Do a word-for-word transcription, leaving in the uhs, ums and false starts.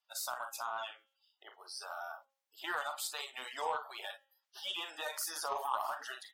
in the summertime. It was uh, here in upstate New York. We had heat indexes over one hundred